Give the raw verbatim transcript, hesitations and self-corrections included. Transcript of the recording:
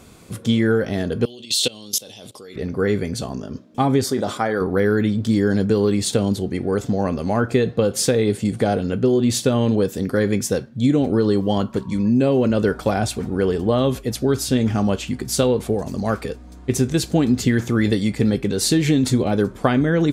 gear and ability stones that have great engravings on them. Obviously, the higher rarity gear and ability stones will be worth more on the market, but say if you've got an ability stone with engravings that you don't really want, but you know another class would really love, it's worth seeing how much you could sell it for on the market. It's at this point in tier three that you can make a decision to either primarily